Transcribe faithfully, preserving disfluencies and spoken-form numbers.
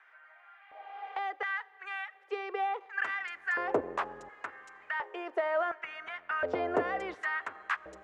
Это мне в тебе нравится. Да и в целом ты мне очень нравишься.